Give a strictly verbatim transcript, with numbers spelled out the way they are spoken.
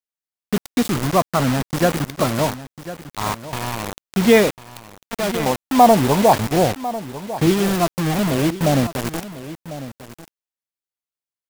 티켓을 누가 파느냐, 기자들이 파요. 아, 그게 뭐 십만 원 이런 게 아니고 개인 같은 경우는 뭐 오십만 원짜리